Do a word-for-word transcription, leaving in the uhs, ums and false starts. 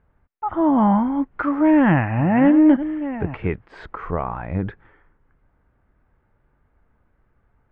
"Aw, Gran," the kids cried.